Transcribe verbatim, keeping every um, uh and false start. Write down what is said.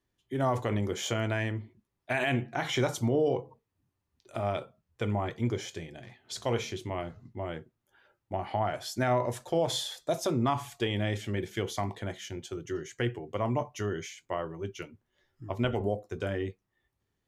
you know, I've got an English surname, and actually that's more uh, than my English D N A. Scottish is my my my highest. Now, of course, that's enough D N A for me to feel some connection to the Jewish people, but I'm not Jewish by religion. Mm-hmm. I've never walked the day